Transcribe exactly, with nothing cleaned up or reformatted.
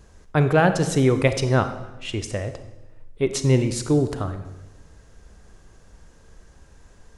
"I'm glad to see you're getting up," she said. "It's nearly school time."